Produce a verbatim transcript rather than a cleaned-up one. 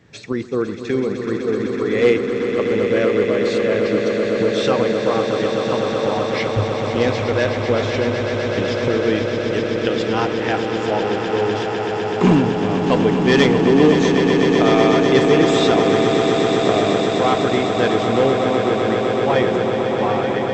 three thirty-two and three thirty-three A of the Nevada Revised Statutes when selling property at the public auction? The answer to that question is clearly it does not have to follow those public bidding rules. Uh, if it is selling uh, property that is no longer required